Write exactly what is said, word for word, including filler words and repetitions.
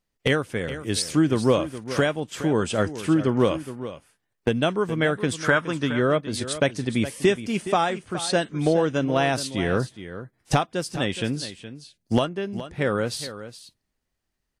Airfare, Airfare is through the, roof. Through the roof. Travel tours Travel are tours through the roof. Through the roof. The number of the Americans, number of Americans traveling to Europe is expected to be fifty-five percent more than last year. Top destinations, Top destinations London, London, Paris, Paris